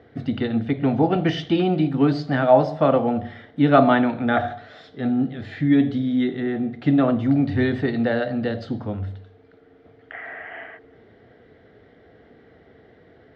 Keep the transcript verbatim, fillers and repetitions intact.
Entwicklung. Worin bestehen die größten Herausforderungen Ihrer Meinung nach ähm, für die ähm, Kinder- und Jugendhilfe in der, in der Zukunft?